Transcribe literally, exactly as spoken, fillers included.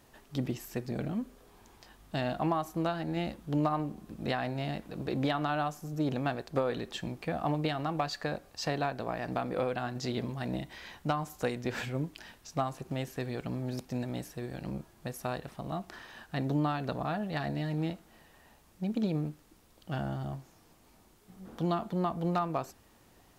gibi hissediyorum. Ee, ama aslında hani bundan yani bir yandan rahatsız değilim, evet böyle çünkü, ama bir yandan başka şeyler de var. Yani ben bir öğrenciyim, hani dans da ediyorum, işte dans etmeyi seviyorum, müzik dinlemeyi seviyorum vesaire falan. Hani bunlar da var. Yani hani ne bileyim, e, bunlar, bunlar bundan bahsediyorum.